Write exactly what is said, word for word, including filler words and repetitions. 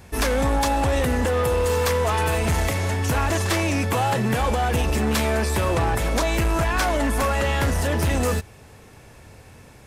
Through a window I try to speak, but nobody can hear, so I wait around for an answer to a